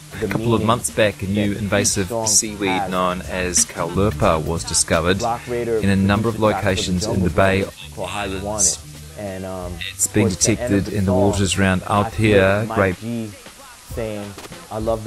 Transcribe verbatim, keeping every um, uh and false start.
a couple of months back, a new invasive seaweed known as Caulerpa was discovered in a number of locations in the Bay Islands. It's been detected in the waters around Aotea, Great.